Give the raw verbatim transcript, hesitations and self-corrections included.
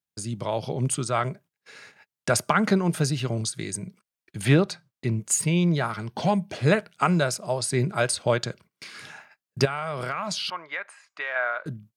sie brauche, um zu sagen, das Banken- und Versicherungswesen wird in zehn Jahren komplett anders aussehen als heute. Da rast schon jetzt der